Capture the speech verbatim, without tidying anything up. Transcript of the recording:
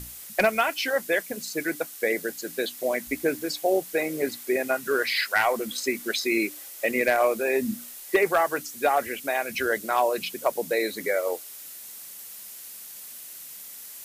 And I'm not sure if they're considered the favorites at this point, because this whole thing has been under a shroud of secrecy. And, you know, the Dave Roberts, the Dodgers manager, acknowledged a couple days ago